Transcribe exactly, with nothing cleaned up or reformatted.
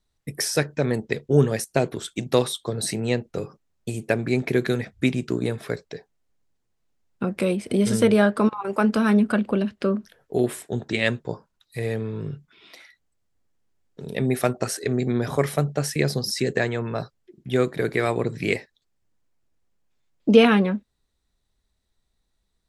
Exactamente, uno, estatus y dos, conocimiento y también creo que un espíritu bien fuerte. Ok, y eso Mm, sería como en cuántos años calculas tú. uf, un tiempo. Em, en mi fantas- en mi mejor fantasía son siete años más. Yo creo que va por diez. Diez años.